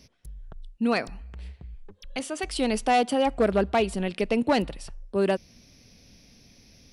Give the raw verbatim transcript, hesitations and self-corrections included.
Nuevo. Esta sección está hecha de acuerdo al país en el que te encuentres. Podrás